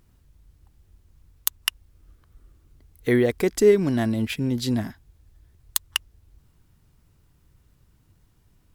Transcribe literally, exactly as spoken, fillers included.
Ewia ketee mu na nantwi no gyina.